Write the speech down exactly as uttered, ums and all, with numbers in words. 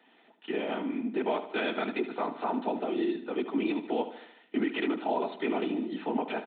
Och, eh, det var ett väldigt intressant samtal där vi, där vi kom in på hur mycket det mentala spelar in i form av press